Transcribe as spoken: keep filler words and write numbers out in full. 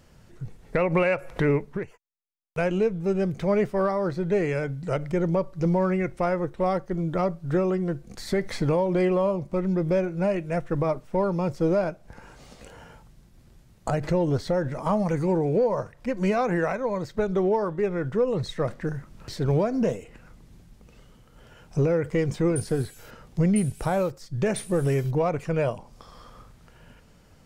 help left to. I lived with them twenty-four hours a day. I'd, I'd get them up in the morning at five o'clock and out drilling at six and all day long, put them to bed at night. And after about four months of that, I told the sergeant, I want to go to war. Get me out of here. I don't want to spend the war being a drill instructor. I said, one day, a letter came through and says, we need pilots desperately in Guadalcanal.